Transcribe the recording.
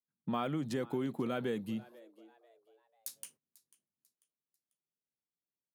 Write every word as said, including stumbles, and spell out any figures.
Màálù jẹ koríko lábẹ́ igi.